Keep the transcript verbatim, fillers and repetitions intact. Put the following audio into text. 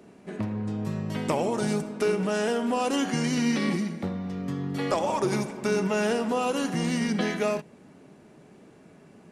तौर उत्ते मैं मर गई, तौर उत्ते मैं मर गई निगाह